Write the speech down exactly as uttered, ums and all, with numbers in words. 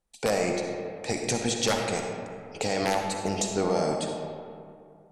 Spade picked up his jacket and came out into the road.